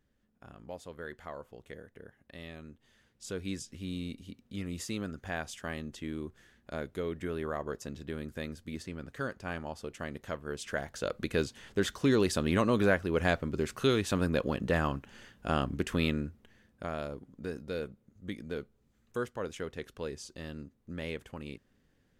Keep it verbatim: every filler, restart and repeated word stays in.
um, also a very powerful character. And so he's he, he you know you see him in the past trying to uh, go Julia Roberts into doing things, but you see him in the current time also trying to cover his tracks up, because there's clearly something, you don't know exactly what happened, but there's clearly something that went down um, between uh, the the the first part of the show takes place in May of twenty eighteen.